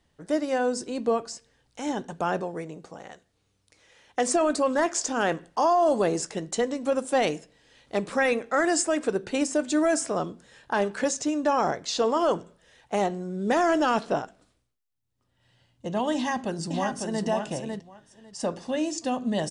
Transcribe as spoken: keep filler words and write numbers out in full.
videos, ebooks, and a Bible reading plan. And so until next time, always contending for the faith and praying earnestly for the peace of Jerusalem, I'm Christine Darg. Shalom and Maranatha. It only happens, it once, happens in a decade, once in a decade, so please don't miss